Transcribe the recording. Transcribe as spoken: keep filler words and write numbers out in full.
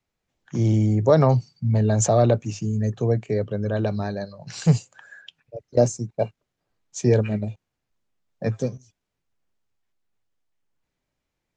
Y bueno, me lanzaba a la piscina y tuve que aprender a la mala, ¿no? La clásica. Sí, hermano. Entonces,